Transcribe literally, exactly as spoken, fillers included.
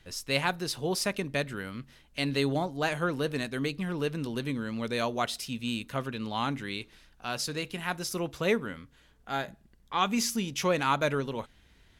They have this whole second bedroom, and they won't let her live in it. They're making her live in the living room where they all watch T V covered in laundry, uh, so they can have this little playroom. Uh, obviously, Choi and Abed are a little...